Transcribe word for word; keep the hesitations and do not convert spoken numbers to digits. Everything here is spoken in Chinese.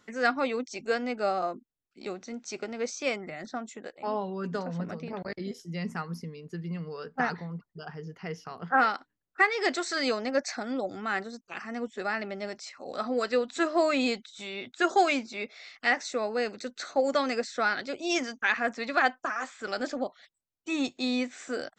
然后有几个那个有这几个那个线连上去的那个哦，我叫懂我懂，什么地图？但我也一时间想不起名字，毕竟我打哎，工的还是太少了。啊，他那个就是有那个成龙嘛，就是打他那个嘴巴里面那个球，然后我就最后一局最后一局 extra wave 就抽到那个栓了，就一直打他嘴，就把他打死了。那是我第一次